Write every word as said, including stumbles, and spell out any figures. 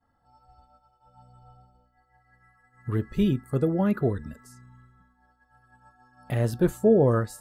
Repeat for the y coordinates. As before,